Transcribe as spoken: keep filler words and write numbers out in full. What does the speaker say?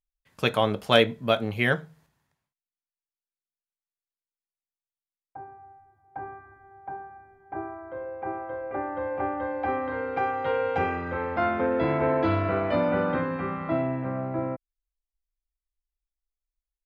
Click on the play button here.